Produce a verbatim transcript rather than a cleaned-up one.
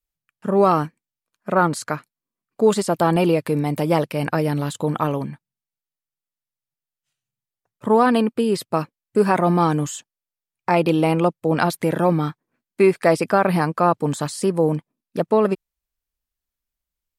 Rouen, Ranska, kuusisataaneljäkymmentä jälkeen ajanlaskun alun. Rouenin piispa, Pyhä Romanus, äidilleen loppuun asti roma, pyyhkäisi karhean kaapunsa sivuun ja polvi